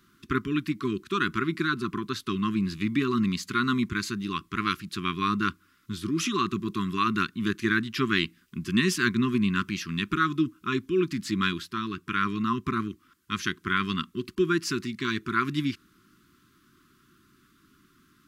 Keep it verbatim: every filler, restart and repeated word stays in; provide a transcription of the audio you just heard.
Pre politikov, ktoré prvýkrát za protestov novín s vybielenými stranami presadila prvá Ficová vláda. Zrušila to potom vláda Ivety Radičovej. Dnes, ak noviny napíšu nepravdu, aj politici majú stále právo na opravu. Avšak právo na odpoveď sa týka aj pravdivých